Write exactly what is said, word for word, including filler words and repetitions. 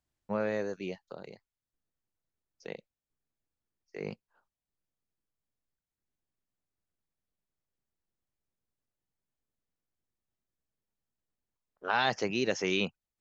Nueve de diez todavía. Sí, sí. Ah, Shakira, sí.